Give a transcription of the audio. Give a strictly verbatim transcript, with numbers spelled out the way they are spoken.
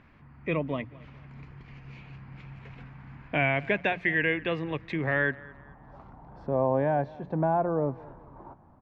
it'll blink. Uh, I've got that figured out, doesn't look too hard. So yeah, it's just a matter of